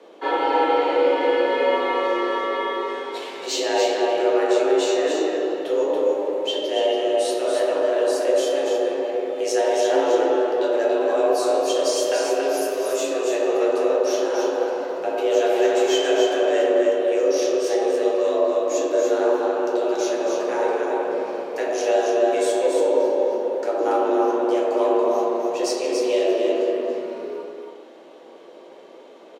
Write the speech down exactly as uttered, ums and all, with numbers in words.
Dzisiaj prowadziłeś się tu, przy tym stole eucharystycznym i zamierzamy dobremu Ojcu przedstawić świętego Mateusza, papieża Franciszka, żeby już za niedługo przybywał do naszego kraju. Także biskupów, kapłanów, diakonów, wszystkich zwiedznych